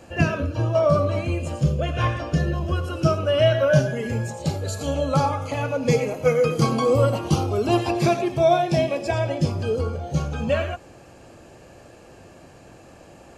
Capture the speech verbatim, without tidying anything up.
Down in New Orleans, way back up in the woods among the evergreens, there stood a log cabin made of earth and wood, where lived a country boy named Johnny B. Good. Never